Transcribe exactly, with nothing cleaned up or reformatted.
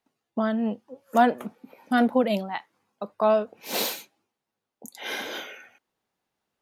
ม่านม่านม่านพูดเองแหละแล้วก็